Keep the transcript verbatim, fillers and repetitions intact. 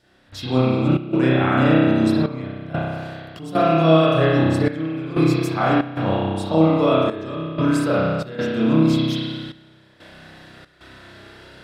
지원금은 올해 안에 모두 사용해야 합니다. 부산과 대구, 세종 등은 이십사 일부터 서울과 대전, 울산, 제주 등은 이십칠